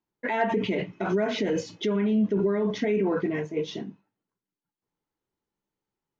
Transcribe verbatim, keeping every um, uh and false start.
advocate of Russia's joining the World Trade Organization.